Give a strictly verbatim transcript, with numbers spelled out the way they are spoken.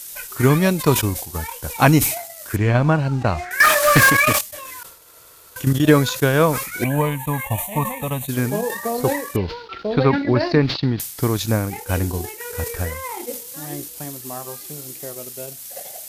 그러면 더 좋을 것 같다. 아니, 그래야만 한다. 김기령 씨가요, 오월도 벚꽃 떨어지는 속도 초속 오 센티미터로 지나가는 것 같아요.